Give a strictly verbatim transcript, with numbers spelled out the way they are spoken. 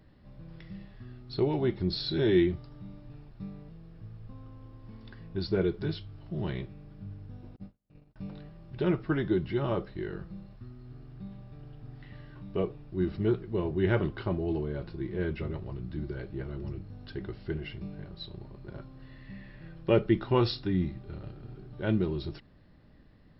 So what we can see is that at this point, we've done a pretty good job here. But we've, well, we haven't come all the way out to the edge. I don't want to do that yet. I want to take a finishing pass along that. But because the uh, end mill is a